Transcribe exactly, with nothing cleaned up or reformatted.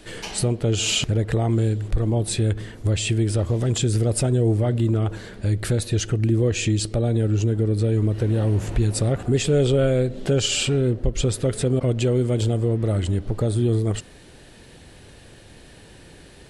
Są też reklamy, promocje właściwych zachowań, czy zwracania uwagi na kwestie szkodliwości spalania różnego rodzaju materiałów w piecach. Myślę, że też poprzez to chcemy oddziaływać na wyobraźnię, pokazując na przykład